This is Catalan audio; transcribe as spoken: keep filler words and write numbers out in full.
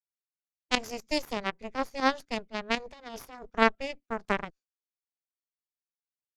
Existeixen aplicacions que implementen el seu propi portaregitres.